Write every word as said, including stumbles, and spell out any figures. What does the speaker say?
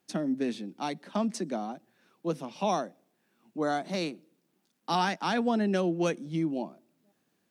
long-term vision. I come to God with a heart where, hey, I, I want to know what you want.